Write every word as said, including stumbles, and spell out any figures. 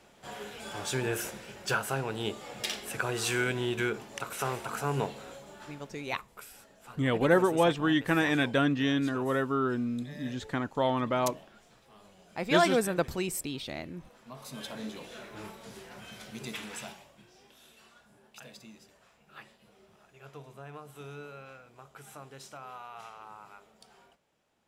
楽しみです。じゃあ最後に世界中にいるたくさんたくさんの Level two, yeah. Yeah, whatever it was, where you kind of in a dungeon or whatever, and you're just kind of crawling about. I feel this like it was in the police station.